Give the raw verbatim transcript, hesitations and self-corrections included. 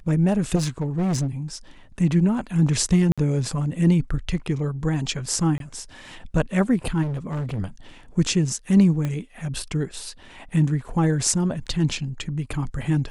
By metaphysical reasonings, they do not understand those on any particular branch of science, but every kind of argument which is any way abstruse, and requires some attention to be comprehended.